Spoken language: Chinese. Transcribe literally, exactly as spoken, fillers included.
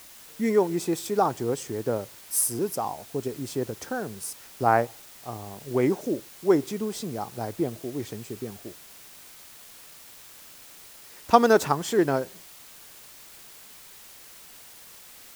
运用一些希腊哲学的词藻或者一些的 terms 来呃维护，为基督信仰来辩护，为神学辩护。他们的尝试呢，